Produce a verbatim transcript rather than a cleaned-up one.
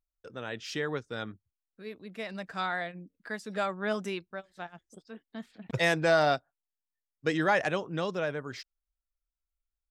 then I'd share with them. We, we'd get in the car and Chris would go real deep, real fast. and, uh, but you're right. I don't know that I've ever